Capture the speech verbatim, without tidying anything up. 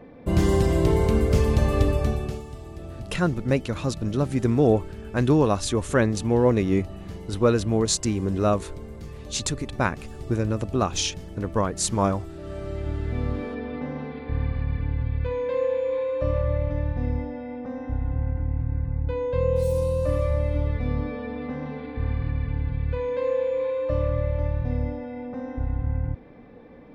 Can but make your husband love you the more, and all us your friends more honour you, as well as more esteem and love. She took it back with another blush and a bright smile.